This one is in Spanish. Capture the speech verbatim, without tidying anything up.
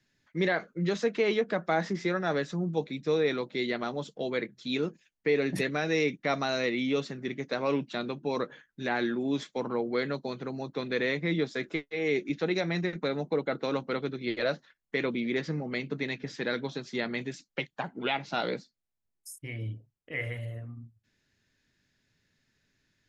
Mira, yo sé que ellos capaz hicieron a veces un poquito de lo que llamamos overkill, pero el tema de camaradería, sentir que estaba luchando por la luz, por lo bueno contra un montón de herejes, yo sé que eh, históricamente podemos colocar todos los peros que tú quieras, pero vivir ese momento tiene que ser algo sencillamente espectacular, ¿sabes? Sí. eh,